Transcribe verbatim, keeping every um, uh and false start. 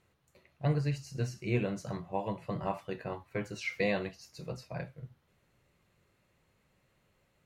Angesichts des Elends am Horn von Afrika fällt es schwer, nicht zu verzweifeln.